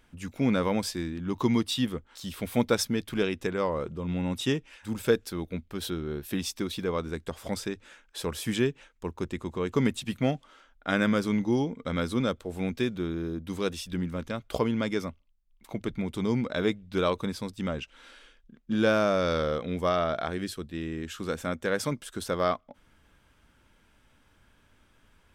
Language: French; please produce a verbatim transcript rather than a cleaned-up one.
Du coup, on a vraiment ces locomotives qui font fantasmer tous les retailers dans le monde entier. D'où le fait qu'on peut se féliciter aussi d'avoir des acteurs français sur le sujet pour le côté Cocorico. Mais typiquement, un Amazon Go, Amazon a pour volonté de, d'ouvrir d'ici deux mille vingt et un trois mille magasins complètement autonomes avec de la reconnaissance d'image. Là, on va arriver sur des choses assez intéressantes puisque ça va